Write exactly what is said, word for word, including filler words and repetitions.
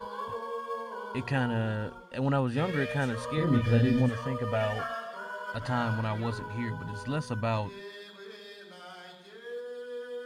it kind of, and when I was younger, it kind of scared me because I didn't want to think about a time when I wasn't here. But it's less about